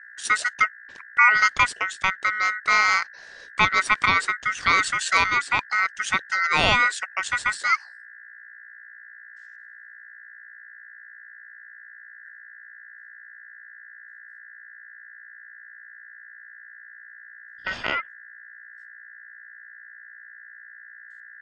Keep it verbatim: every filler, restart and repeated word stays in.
Si te molestas constantemente, tal vez a través de tus redes sociales o a tus actividades o cosas así.